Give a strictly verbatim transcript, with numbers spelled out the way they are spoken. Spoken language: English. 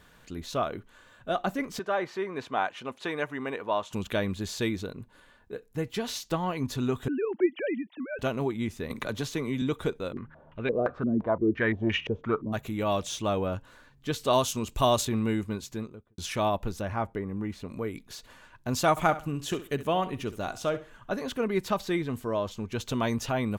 So, uh, I think today, seeing this match, and I've seen every minute of Arsenal's games this season, they're just starting to look a little bit jaded to me. I don't know what you think. I just think you look at them, I think like today, Gabriel Jesus just looked like a yard slower. Just Arsenal's passing movements didn't look as sharp as they have been in recent weeks. And Southampton took advantage of that. So I think it's going to be a tough season for Arsenal just to maintain the